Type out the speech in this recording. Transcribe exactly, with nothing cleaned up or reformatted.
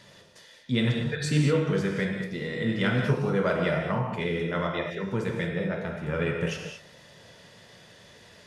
Y en este utensilio, pues depende, de- el diámetro puede variar, ¿no? Que la variación pues depende de la cantidad de personas